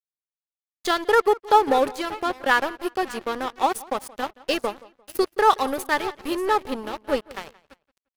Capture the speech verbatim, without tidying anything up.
ଚନ୍ଦ୍ରଗୁପ୍ତ ମୌର୍ଯ୍ୟଙ୍କ ପ୍ରାରମ୍ଭିକ ଜୀବନ ଅସ୍ପଷ୍ଟ ଏବଂ ସୂତ୍ର ଅନୁସାରେ ଭିନ୍ନ ଭିନ୍ନ ହୋଇଥାଏ ।